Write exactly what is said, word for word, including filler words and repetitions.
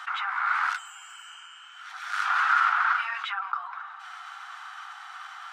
Jungle. Dear Jungle.